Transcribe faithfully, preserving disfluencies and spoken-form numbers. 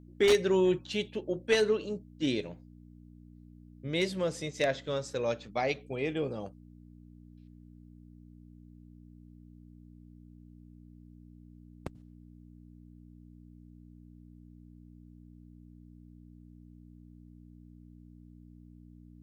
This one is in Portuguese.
Pedro, Tito, o Pedro inteiro. Mesmo assim, você acha que o Ancelotti vai com ele ou não?